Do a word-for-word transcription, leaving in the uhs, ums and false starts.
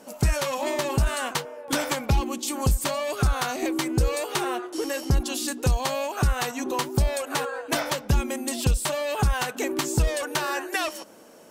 Feel whole, huh? Living by what you was so high, heavy low, huh? When that's not your shit, the whole high, you gon' fold, huh? Never diamond is your soul, huh? Can't be so, nah, never.